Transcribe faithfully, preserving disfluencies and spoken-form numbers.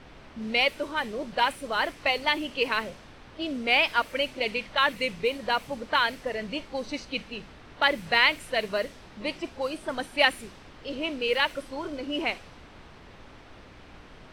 ਮੈਂ ਤੁਹਾਨੂੰ ਦਸ ਵਾਰ ਪਹਿਲਾਂ ਹੀ ਕਿਹਾ ਹੈ ਕਿ ਮੈਂ ਆਪਣੇ ਕ੍ਰੈਡਿਟ ਕਾਰਡ ਦੇ ਬਿੱਲ ਦਾ ਭੁਗਤਾਨ ਕਰਨ ਦੀ ਕੋਸ਼ਿਸ਼ ਕੀਤੀ, ਪਰ ਬੈਂਕ ਸਰਵਰ ਵਿੱਚ ਕੋਈ ਸਮੱਸਿਆ ਸੀ। ਇਹ ਮੇਰਾ ਕਸੂਰ ਨਹੀਂ ਹੈ।